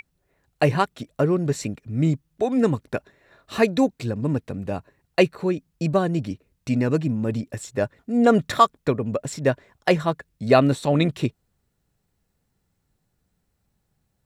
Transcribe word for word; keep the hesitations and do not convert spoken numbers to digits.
ꯑꯩꯍꯥꯛꯀꯤ ꯑꯔꯣꯟꯕꯁꯤꯡ ꯃꯤ ꯄꯨꯝꯅꯃꯛꯇ ꯍꯥꯏꯗꯣꯛꯂꯝꯕ ꯃꯇꯝꯗ ꯑꯩꯈꯣꯏ ꯏꯕꯥꯅꯤꯒꯤ ꯇꯤꯟꯅꯕꯒꯤ ꯃꯔꯤ ꯑꯁꯤꯗ ꯅꯝꯊꯥꯛ ꯇꯧꯔꯝꯕ ꯑꯁꯤꯗ ꯑꯩꯍꯥꯛ ꯌꯥꯝꯅ ꯁꯥꯎꯅꯤꯡꯈꯤ ꯫